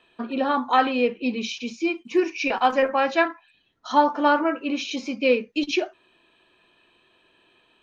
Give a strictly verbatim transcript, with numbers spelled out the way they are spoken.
İlham Aliyev ilişkisi Türkiye-Azerbaycan halklarının ilişkisi değil. İki